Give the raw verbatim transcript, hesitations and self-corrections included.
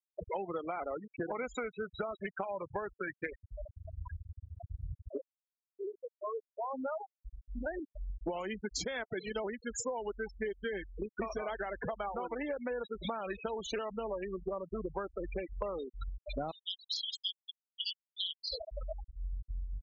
That's over the ladder. Are you kidding? Oh, this is his just he called a birthday cake. Oh, no. Well, he's the champ, and you know he just saw what this kid did. He, he said, "I got to come out." No, but he had made up his mind. He told Cheryl Miller he was going to do the birthday cake first. Now,